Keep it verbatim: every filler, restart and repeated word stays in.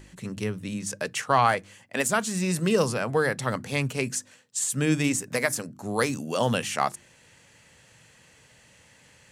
You can give these a try. And it's not just these meals. We're talking pancakes, smoothies. They got some great wellness shots.